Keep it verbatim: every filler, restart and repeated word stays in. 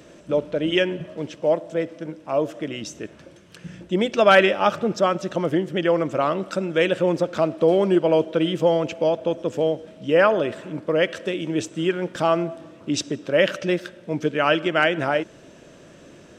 Lotterien und Sportwetten aufgelistet. Die mittlerweile achtundzwanzig Komma fünf Millionen Franken, welche unser Kanton über Lotteriefonds und Sportlottofonds jährlich in Projekte investieren kann, ist beträchtlich und für die Allgemeinheit